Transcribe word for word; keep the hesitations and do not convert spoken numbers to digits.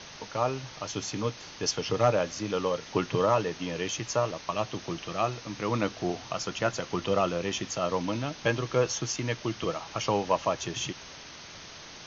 Local a susținut desfășurarea zilelor culturale din Reșița la Palatul Cultural împreună cu Asociația Culturală Reșița Română pentru că susține cultura. Așa o va face și